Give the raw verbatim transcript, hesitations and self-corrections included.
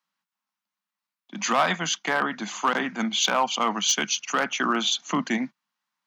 The drivers carried the freight themselves over such treacherous footing